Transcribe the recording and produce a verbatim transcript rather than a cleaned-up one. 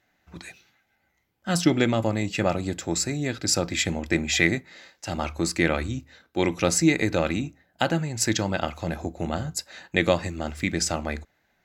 بوده. از جمله موانعی که برای توسعه اقتصادی شمرده میشه، تمرکزگرایی، بوروکراسی اداری، عدم انسجام ارکان حکومت، نگاه منفی به سرمایه